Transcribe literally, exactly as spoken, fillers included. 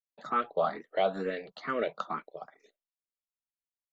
clockwise rather than counterclockwise.